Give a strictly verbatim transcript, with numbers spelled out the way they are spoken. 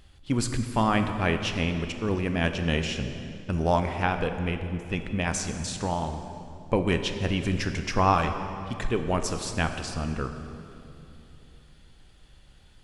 He was confined by a chain which early imagination and long habit made him think massy and strong, but which, had he ventured to try, he could at once have snapped asunder.